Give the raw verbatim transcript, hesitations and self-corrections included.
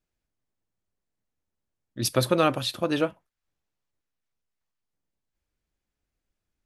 Il se passe quoi dans la partie trois déjà?